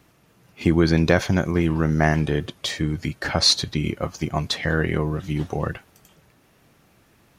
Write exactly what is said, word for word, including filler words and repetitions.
He was indefinitely remanded to the custody of the Ontario Review Board.